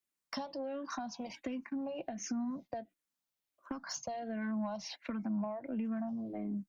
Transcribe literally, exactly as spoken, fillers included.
Caldwell has mistakenly assumed that Hochstetter was furthermore liberal-leaning.